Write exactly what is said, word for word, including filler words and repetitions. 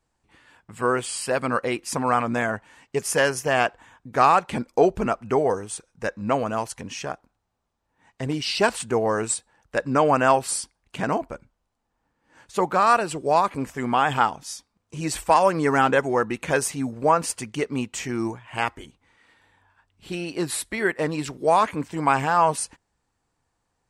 verse seven or eight, somewhere around in there, it says that God can open up doors that no one else can shut. And he shuts doors that no one else can open. So God is walking through my house. He's following me around everywhere because he wants to get me to happy. He is spirit and he's walking through my house.